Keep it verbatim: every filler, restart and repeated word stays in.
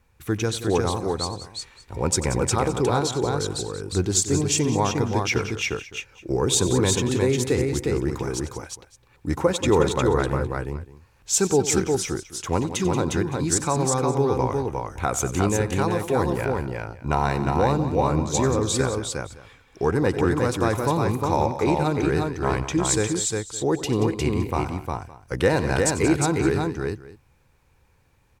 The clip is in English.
for just four dollars. Now, once again, the title to ask for is The Distinguishing Mark of the Church, or simply mention today's date with your request. Request yours by writing Simple Truths, twenty-two hundred East Colorado Boulevard, Pasadena, California, nine one one zero seven. Or to make your request by phone, call eight hundred, nine two six, one four eight five. Again, that's eight hundred,